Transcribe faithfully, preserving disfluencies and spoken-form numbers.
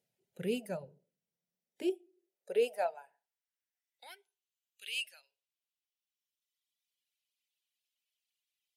Прыгал. Ты прыгала. Он прыгал.